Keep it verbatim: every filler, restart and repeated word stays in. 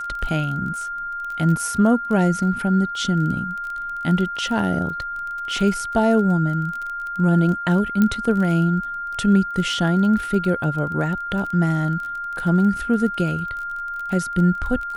panes, and smoke rising from the chimney, and a child, chased by a woman, running out into the rain to meet the shining figure of a wrapped-up man coming through the gate, has been put